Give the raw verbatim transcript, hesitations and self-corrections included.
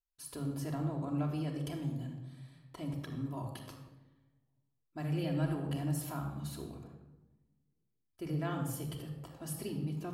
Stund sedan någon la ved i kaminen, tänkte hon vagt. Marilena låg i hennes famn och sov. Det lilla ansiktet var strimmigt av